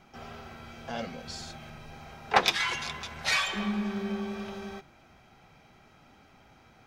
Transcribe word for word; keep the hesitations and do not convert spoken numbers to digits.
Animals.